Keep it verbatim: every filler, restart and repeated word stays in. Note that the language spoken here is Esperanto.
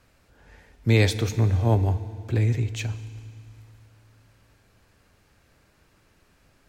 Mi estus nun homo plej riĉa.